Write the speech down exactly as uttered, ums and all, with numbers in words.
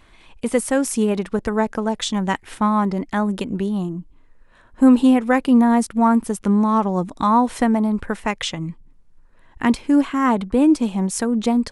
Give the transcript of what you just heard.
is associated with the recollection of that fond and elegant being, whom he had recognized once as the model of all feminine perfection, and who had been to him so gentle